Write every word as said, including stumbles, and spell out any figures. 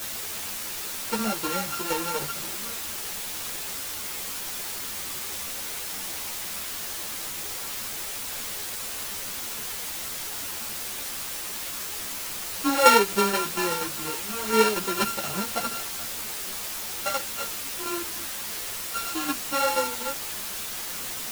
现在别人记得有什么？对对对对，我也有这个想法。